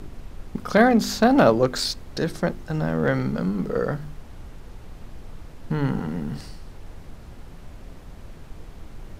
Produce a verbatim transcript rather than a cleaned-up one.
McLaren Senna looks different than I remember. Hmm.